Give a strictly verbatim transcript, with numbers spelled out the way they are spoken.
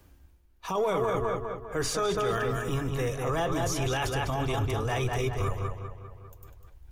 However, her sojourn in the Arabian Sea lasted only until late April.